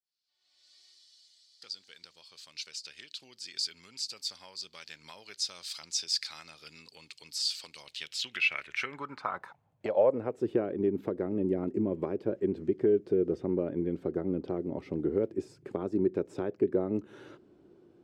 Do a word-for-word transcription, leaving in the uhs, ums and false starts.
Da sind wir in der Woche von Schwester Hiltrud. Sie ist in Münster zu Hause bei den Mauritzer Franziskanerinnen und uns von dort jetzt zugeschaltet. Schönen guten Tag. Ihr Orden hat sich ja in den vergangenen Jahren immer weiterentwickelt. Das haben wir in den vergangenen Tagen auch schon gehört. Ist quasi mit der Zeit gegangen.